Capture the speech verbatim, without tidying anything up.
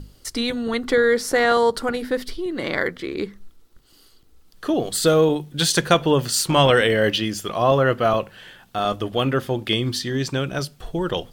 Steam Winter Sale twenty fifteen A R G. Cool. So just a couple of smaller A R Gs that all are about uh, the wonderful game series known as Portal.